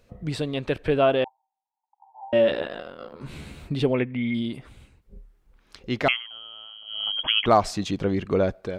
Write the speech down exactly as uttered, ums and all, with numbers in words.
bisogna interpretare eh, diciamo le di... i ca- classici, tra virgolette.